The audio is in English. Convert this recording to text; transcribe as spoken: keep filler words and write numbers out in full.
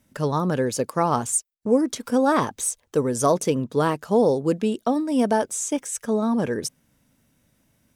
kilometers across, were to collapse, the resulting black hole would be only about six kilometers.